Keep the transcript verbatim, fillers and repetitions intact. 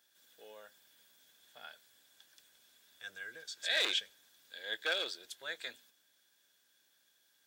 four, five. And there it is. It's hey! Flashing. There it goes. It's blinking.